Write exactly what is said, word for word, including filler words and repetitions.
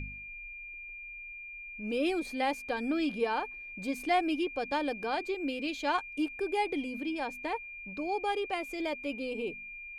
में उसलै सटन्न होई गेआ जिसलै मिगी पता लग्गा जे मेरे शा इक गै डलीवरी आस्तै दो बारी पैसे लैते गे हे!